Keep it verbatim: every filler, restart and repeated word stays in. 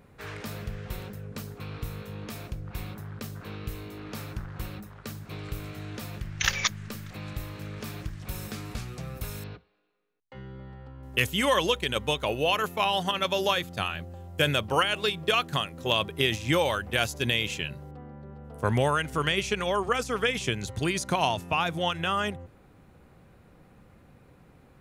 If you are looking to book a waterfowl hunt of a lifetime, then the Bradley Duck Hunt Club is your destination. For more information or reservations, please call five one nine,